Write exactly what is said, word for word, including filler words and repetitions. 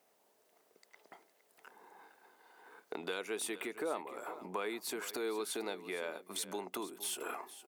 Даже Сёкикама боится, что его сыновья взбунтуются.